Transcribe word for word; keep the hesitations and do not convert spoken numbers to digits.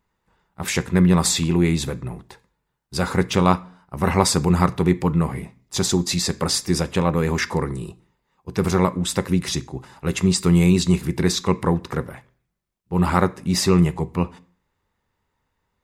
Avšak neměla sílu jej zvednout. Zachrčela a vrhla se Bonhartovi pod nohy. Třesoucí se prsty zatěla do jeho škorní. Otevřela ústa k výkřiku, leč místo něj z nich vytryskl proud krve. Bonhart jí silně kopl